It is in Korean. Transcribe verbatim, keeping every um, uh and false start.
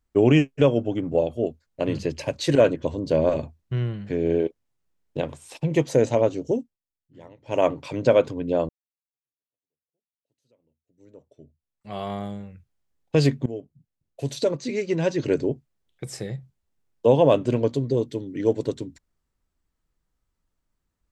요리라고 보긴 뭐하고 나는 음, 이제 자취를 하니까 혼자 음, 그 그냥 삼겹살 사가지고 양파랑 감자 같은 거 그냥 고추장 넣고 물 넣고 아, 사실 그뭐 고추장 찌개긴 하지 그래도 그치. 너가 만드는 건 좀 더 좀 이거보다 좀